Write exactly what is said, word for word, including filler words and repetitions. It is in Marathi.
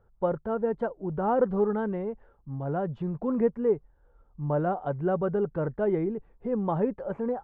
परताव्याच्या उदार धोरणाने मला जिंकून घेतले. मला अदलाबदल करता येईल हे माहीत असणे